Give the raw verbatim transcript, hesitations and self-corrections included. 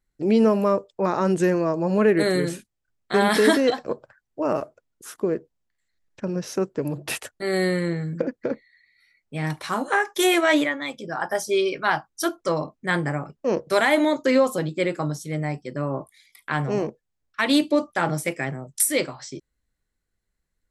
身のまは安全は守れるっていううん。前あ提であ、は、すごい楽しそうって思ってた。うん。いや、パワー系はいらないけど、私、まあ、ちょっと、なんだろう、うん、ドラえもんと要素似てるかもしれないけど、あの、うん。ハリーポッターの世界の杖が欲しい。